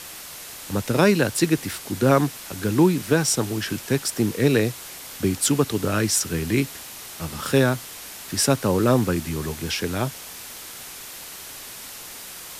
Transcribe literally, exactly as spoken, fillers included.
המטרה היא להציג את תפקודם הגלוי והסמוי של טקסטים אלה בעיצוב התודעה הישראלית, ערכיה, תפיסת העולם והאידיאולוגיה שלה,